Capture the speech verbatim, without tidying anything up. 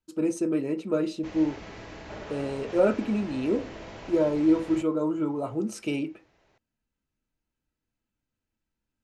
experiência semelhante, mas, tipo, eh, eu era pequenininho, e aí eu fui jogar um jogo lá, RuneScape.